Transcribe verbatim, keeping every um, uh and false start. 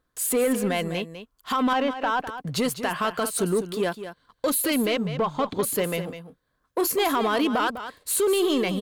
Salesman ने हमारे साथ जिस तरह का सुलूक किया उससे मैं बहुत गुस्से में हूँ। उसने हमारी बात सुनी ही नहीं